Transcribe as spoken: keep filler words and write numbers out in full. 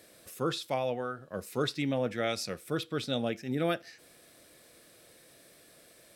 first follower, our first email address, our first person that likes. And you know what?